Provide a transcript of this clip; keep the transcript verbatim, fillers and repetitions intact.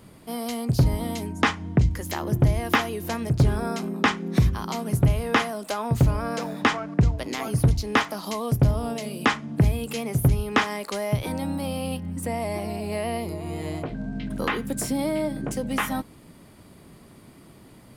Cause I was there for you from the jump. I always stay real, don't front. But now you switching up the whole story, making it seem like we're enemies, yeah, yeah, yeah. But we pretend to be something.